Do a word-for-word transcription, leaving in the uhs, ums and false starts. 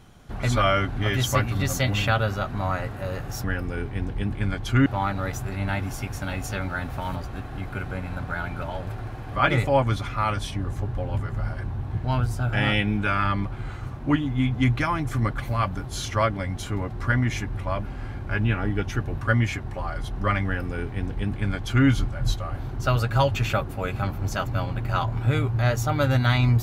So yeah, I just, you just sent shutters up my uh, around the in the, in, in the two binaries that in eighty-six and eighty-seven grand finals that you could have been in the brown and gold. eighty-five yeah. was the hardest year of football I've ever had. Why was it so hard? And um, well, you, you're going from a club that's struggling to a premiership club. And you know, you got triple premiership players running around the in, the in in the twos at that stage. So it was a culture shock for you coming from South Melbourne to Carlton. Who uh, some of the names